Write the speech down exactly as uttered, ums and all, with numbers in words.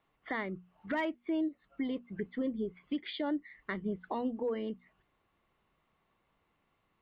time, writing split between his fiction and his ongoing